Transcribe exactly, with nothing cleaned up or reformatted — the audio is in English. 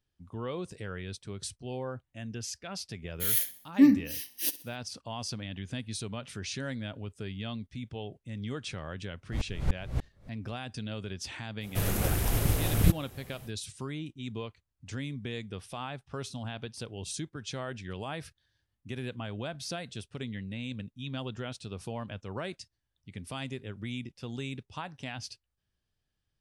growth areas to explore and discuss together. I did. That's awesome, Andrew. Thank you so much for sharing that with the young people in your charge. I appreciate that, and glad to know that it's having an impact. And if you want to pick up this free ebook, Dream Big, the five personal habits that will supercharge your life, get it at my website. Just put in your name and email address to the form at the right. You can find it at read to lead podcast